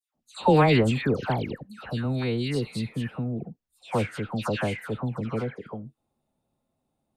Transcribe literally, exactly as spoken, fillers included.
不为人具有代言，可能为热情训春舞，或是生活在雌雄浑浊的水宫。